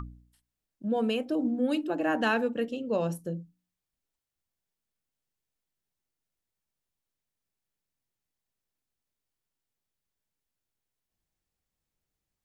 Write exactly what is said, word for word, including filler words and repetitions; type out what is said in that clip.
Um momento muito agradável para quem gosta.